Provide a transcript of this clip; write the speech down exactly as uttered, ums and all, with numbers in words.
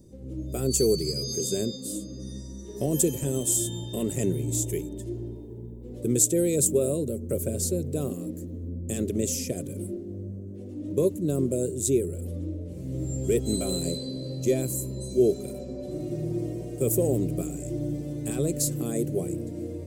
Bounce Audio presents Haunted House on Henry Street. The Mysterious World of Professor Dark and Miss Shadow. Book number zero. Written by Jeff Walker. Performed by Alex Hyde White.